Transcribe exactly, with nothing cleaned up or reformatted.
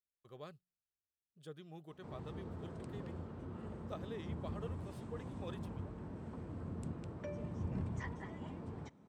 ଭଗବାନ! ଯଦି ମୁଁ ଗୋଟେ ପାଦ ବି ଭୁଲ୍ ପକେଇବି, ତା'ହେଲେ ଏଇ ପାହାଡ଼ରୁ ଖସି ପଡ଼ିକି ମରିଯିବି ।